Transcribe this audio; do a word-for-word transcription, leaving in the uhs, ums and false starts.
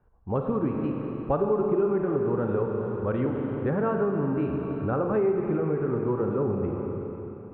మసూరికి పదమూడు కిలోమీటర్ల దూరంలో మరియు దెహ్రాదూన్ నుండి నలభై ఐదు కిలోమీటర్ల దూరంలో ఉంది.